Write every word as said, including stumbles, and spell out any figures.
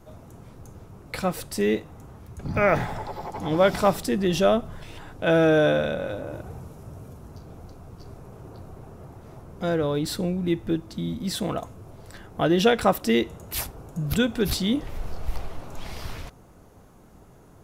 crafter. Ah, on va crafter déjà. Euh... Alors, ils sont où les petits? Ils sont là. On va déjà crafter deux petits.